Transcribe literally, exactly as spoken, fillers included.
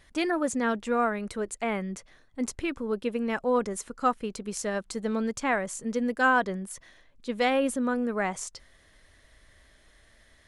Dinner was now drawing to its end, and people were giving their orders for coffee to be served to them on the terrace and in the gardens, Gervase among the rest.